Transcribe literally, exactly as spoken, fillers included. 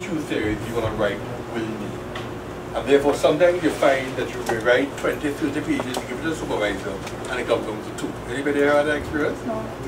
True theory you're going to write willy-nilly. And therefore sometimes you find that you may write twenty, thirty pages, you give it to the supervisor, and it comes down to two. Anybody ever had that experience? No.